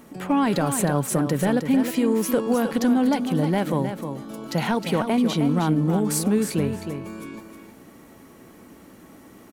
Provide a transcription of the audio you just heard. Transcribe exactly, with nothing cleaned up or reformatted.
pride ourselves on developing fuels that work at a molecular level to help your engine run more smoothly.